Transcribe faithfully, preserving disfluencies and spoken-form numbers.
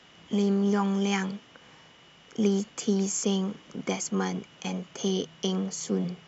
Lim Yong Liang, Lee Ti Seng Desmond, and Tay Eng Soon.